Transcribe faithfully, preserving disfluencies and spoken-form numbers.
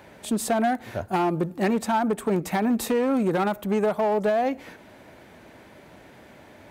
Center, okay. um, but anytime between ten and two. You don't have to be there whole day.